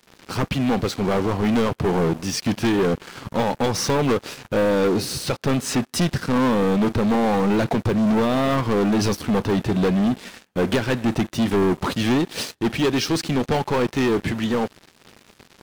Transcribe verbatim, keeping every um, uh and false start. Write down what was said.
rapidement, parce qu'on va avoir une heure pour euh, discuter euh, en, ensemble, euh, certains de ces titres, hein, euh, notamment La Compagnie Noire, euh, Les Instrumentalités de la Nuit, euh, Garrett Détective euh, Privé, et puis il y a des choses qui n'ont pas encore été euh, publiées en